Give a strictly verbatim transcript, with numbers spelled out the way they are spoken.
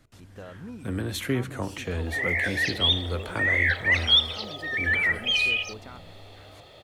The Ministry of Culture is located on the Palais Royal in Paris.